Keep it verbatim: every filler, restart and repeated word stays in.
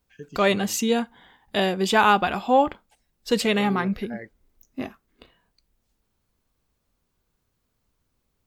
går ind og siger, øh, hvis jeg arbejder hårdt, så tjener jeg mange penge. Ja.